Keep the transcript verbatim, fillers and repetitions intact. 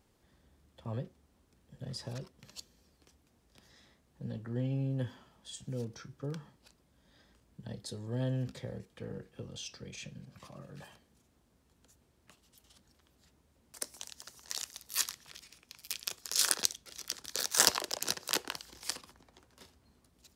Tommy, nice hat. And the green Snowtrooper, Knights of Ren character illustration card.